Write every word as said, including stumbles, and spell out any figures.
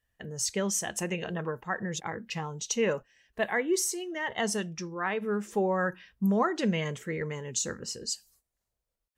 and the skill sets. I think a number of partners are challenged too. But are you seeing that as a driver for more demand for your managed services?